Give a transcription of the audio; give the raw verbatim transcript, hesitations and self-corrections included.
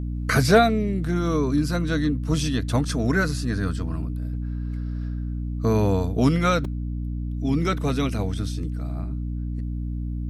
가장 그 인상적인 보시기에 정치 오래 하셨으니까 여쭤보는 건데, 어, 온갖, 온갖 과정을 다 오셨으니까